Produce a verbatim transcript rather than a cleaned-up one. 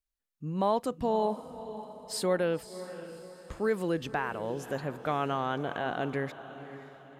multiple sort of privilege battles that have gone on uh, under